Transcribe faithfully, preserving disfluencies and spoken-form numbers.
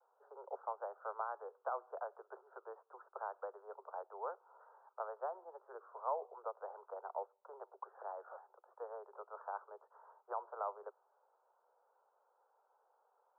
ving of van zijn vermaarde touwtje uit de brievenbus toespraak bij De Wereld Draait Door. Maar we zijn hier natuurlijk vooral omdat we hem kennen als kinderboekenschrijver. Dat is de reden dat we graag met Jan Terlouw willen